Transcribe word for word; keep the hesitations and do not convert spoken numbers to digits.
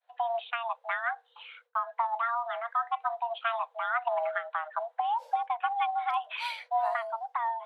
tin sai lệch đó. Còn từ đâu mà nó có cái thông tin sai lệch đó thì mình hoàn toàn không biết, với tư cách Linh ơi, nhưng mà cũng từ